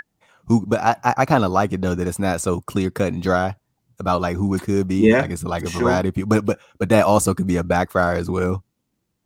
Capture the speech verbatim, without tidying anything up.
Who, but I, I kind of like it though that it's not so clear cut and dry about like who it could be. Yeah, like it's like a variety sure. of people, but but but that also could be a backfire as well.